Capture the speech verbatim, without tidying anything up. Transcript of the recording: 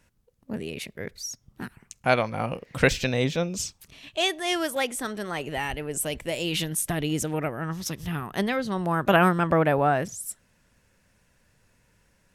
What are the Asian groups? I don't know. I don't know. Christian Asians? It it was like something like that. It was like the Asian studies or whatever. And I was like, no. And there was one more, but I don't remember what it was.